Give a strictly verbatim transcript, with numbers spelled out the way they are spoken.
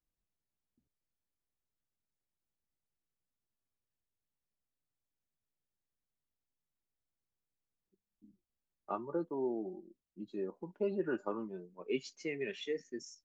아무래도 이제 홈페이지를 다루면 뭐 에이치티엠엘이나 씨에스에스